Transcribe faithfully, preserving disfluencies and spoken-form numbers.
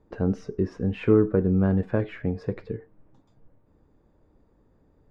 Competence is ensured by the manufacturing sector.